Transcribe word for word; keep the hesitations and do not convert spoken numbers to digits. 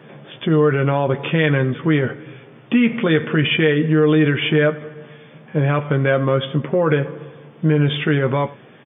Stuart and all the canons, we are deeply appreciate your leadership in helping that most important ministry of up